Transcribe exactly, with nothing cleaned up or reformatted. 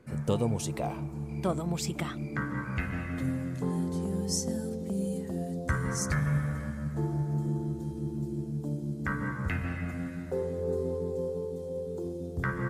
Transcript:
Todo música. Todo música.